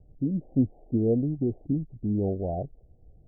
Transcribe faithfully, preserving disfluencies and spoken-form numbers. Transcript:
Do you sincerely wish me to be your wife?